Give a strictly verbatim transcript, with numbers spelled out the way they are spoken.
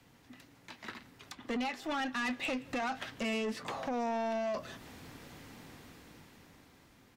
The next one I picked up is called